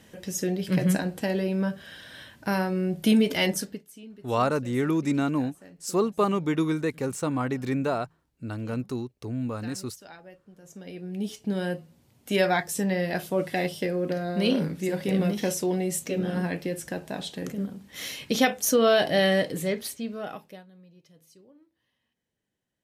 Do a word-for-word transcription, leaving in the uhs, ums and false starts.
ವಾರದ ಏಳೂ ದಿನಾನು ಸ್ವಲ್ಪನೂ ಬಿಡುವಿಲ್ದೆ ಕೆಲಸ ಮಾಡಿದ್ರಿಂದ ನಂಗಂತೂ ತುಂಬಾನೇ ಸುಸ್ತು. die erwachsene, erfolgreiche oder nee, wie auch immer nicht. Person ist, die genau. man halt jetzt gerade darstellt. Genau. Ich habe zur äh, Selbstliebe auch gerne Meditation.